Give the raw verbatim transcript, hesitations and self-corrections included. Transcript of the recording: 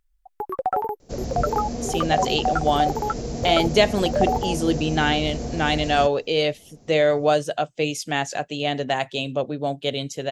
Seeing that's eight and one, and definitely could easily be nine and nine and zero if there was a face mask at the end of that game. But we won't get into